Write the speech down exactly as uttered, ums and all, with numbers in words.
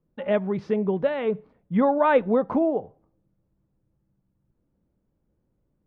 every single day, you're right, we're cool.